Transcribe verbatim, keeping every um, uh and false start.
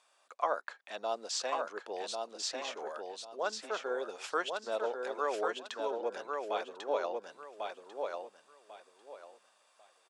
Arc, and on the sand Arc, ripples and on the sand ripples, one for her the first medal ever awarded to a woman by the royal by the royal.